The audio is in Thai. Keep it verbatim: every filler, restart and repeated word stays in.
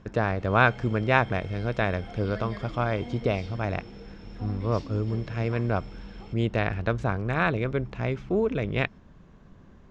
เข้าใจแต่ว่าคือมันยากแหละฉันเข้าใจแต่เธอก็ต้องค่อยๆชี้แจงเข้าไปแหละอืมว่าแบบเออเมืองไทยมันแบบมีแต่อาหารตามสั่งนะอะไรเงี้ยเป็นไทยฟู้ดอะไรเงี้ย